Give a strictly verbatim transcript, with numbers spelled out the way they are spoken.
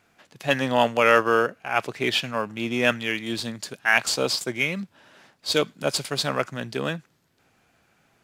depending on whatever application or medium you're using to access the game. So that's the first thing I recommend doing.